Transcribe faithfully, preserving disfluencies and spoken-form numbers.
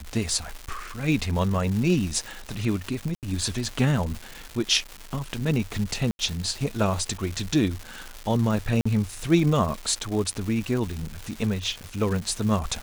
this I prayed him on my knees that he would give me the use of his gown, which, after many contentions, he at last agreed to do, on my paying him three marks towards the regilding of the image of Lawrence the Martyr.